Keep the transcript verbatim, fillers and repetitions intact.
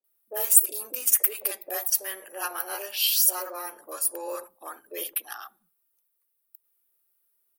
West Indies cricket batsman Ramanaresh Sarwan was born on Wakенam.